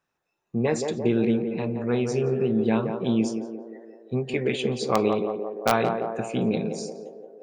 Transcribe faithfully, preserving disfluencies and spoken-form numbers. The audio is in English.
Nest building and raising the young is incubation solely by the females.